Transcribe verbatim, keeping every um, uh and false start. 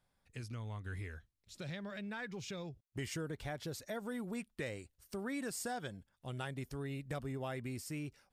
is no longer here. It's the Hammer and Nigel Show. Be sure to catch us every weekday, three to seven on ninety-three W I B C,